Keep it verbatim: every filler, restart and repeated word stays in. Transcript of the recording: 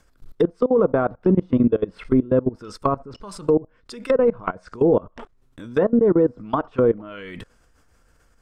It's all about finishing those three levels as fast as possible to get a high score. Then there is Macho Mode.